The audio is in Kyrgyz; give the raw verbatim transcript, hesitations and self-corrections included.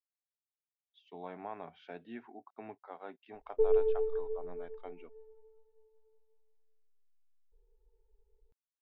Сулайманов Шадиев УКМКга ким катары чакырылганын айткан жок.